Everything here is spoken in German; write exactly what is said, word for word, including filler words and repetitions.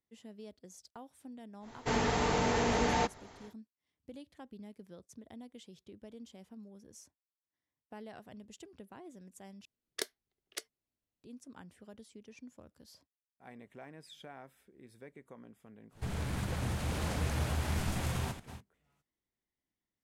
Wert ist, auch von der Norm abzurespektieren, belegt Rabbiner Gewürz mit einer Geschichte über den Schäfer Moses, weil er auf eine bestimmte Weise mit seinen Sch ihn zum Anführer des jüdischen Volkes. Ein kleines Schaf ist weggekommen von den Großen.